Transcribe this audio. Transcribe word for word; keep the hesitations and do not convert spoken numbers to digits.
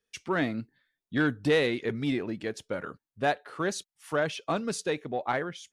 spring, your day immediately gets better. That crisp, fresh, unmistakable Irish